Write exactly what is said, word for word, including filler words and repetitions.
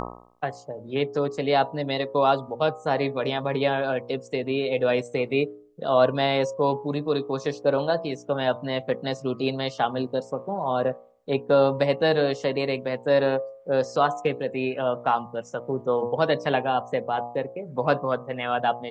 अच्छा, ये तो चलिए आपने मेरे को आज बहुत सारी बढ़िया बढ़िया टिप्स दे दी, एडवाइस दे दी। और मैं इसको पूरी पूरी कोशिश करूंगा कि इसको मैं अपने फिटनेस रूटीन में शामिल कर सकूं और एक अ, बेहतर शरीर, एक बेहतर अ, स्वास्थ्य के प्रति अ, काम कर सकूं। तो बहुत अच्छा लगा आपसे बात करके। बहुत बहुत धन्यवाद आपने